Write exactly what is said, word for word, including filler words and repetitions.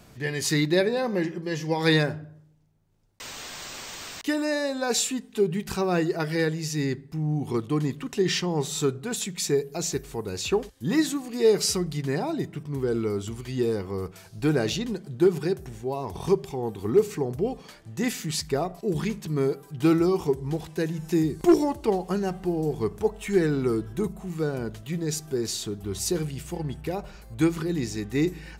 Bien essayé derrière, mais, mais je vois rien. Quelle est la suite du travail à réaliser pour donner toutes les chances de succès à cette fondation? Les ouvrières sanguinéas, les toutes nouvelles ouvrières de la Gine, devraient pouvoir reprendre le flambeau des FUSCA au rythme de leur mortalité. Pour autant, un apport ponctuel de couvain d'une espèce de Cerviformica devrait les aider